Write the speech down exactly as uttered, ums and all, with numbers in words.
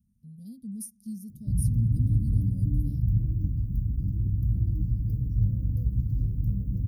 Oder? Du musst die Situation immer wieder neu bewerten.